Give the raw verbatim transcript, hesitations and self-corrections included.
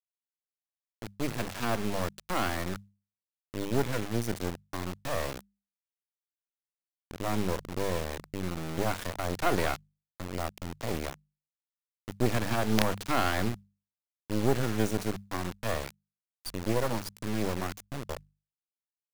If we had had more time, we would have visited Pompey. Hablando de un viaje a Italia, en la Pompeya. If we had had more time, we would have visited Pompey. Si hubiéramos tenido más tiempo,